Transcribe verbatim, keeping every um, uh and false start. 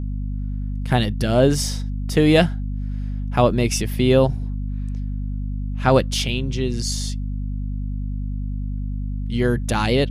kind of does to you, how it makes you feel, how it changes your diet